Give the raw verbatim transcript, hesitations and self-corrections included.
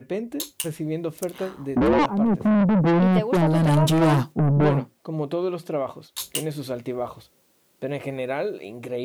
repente recibiendo ofertas de todas partes. ¿Y te gusta tu trabajo? Bueno, como todos los trabajos, tiene sus altibajos, pero en general, increíble.